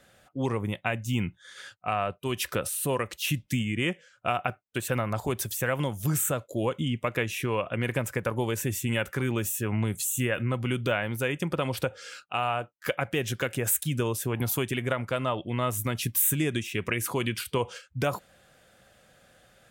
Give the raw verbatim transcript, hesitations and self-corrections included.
уровне один точка сорок четыре, а, а, то есть она находится все равно высоко, и пока еще американская торговая сессия не открылась, мы все наблюдаем за этим, потому что, а, к, опять же, как я скидывал сегодня в свой телеграм-канал, у нас, значит, следующее происходит, что доход